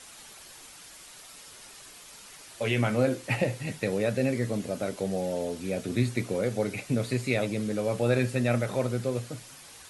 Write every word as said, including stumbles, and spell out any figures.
Oye, Manuel, te voy a tener que contratar como guía turístico, ¿eh? Porque no sé si alguien me lo va a poder enseñar mejor de todo.